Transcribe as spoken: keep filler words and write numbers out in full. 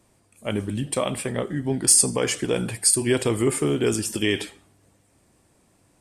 Eine beliebte Anfängerübung ist zum Beispiel ein texturierter Würfel, der sich dreht.